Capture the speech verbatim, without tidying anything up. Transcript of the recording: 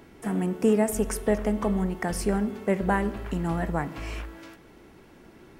Mentiras y experta en comunicación verbal y no verbal.